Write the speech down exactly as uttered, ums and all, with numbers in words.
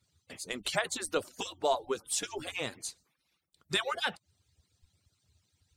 and catches the football with two hands, then we're not